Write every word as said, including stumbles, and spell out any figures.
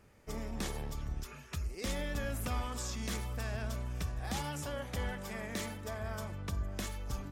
It is all she felt as her hair came down.